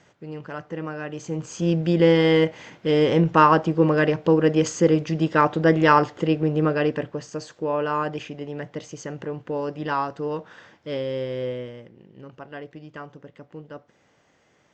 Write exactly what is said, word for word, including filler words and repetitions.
quindi un carattere magari sensibile, eh, empatico, magari ha paura di essere giudicato dagli altri, quindi magari per questa scuola decide di mettersi sempre un po' di lato e non parlare più di tanto perché appunto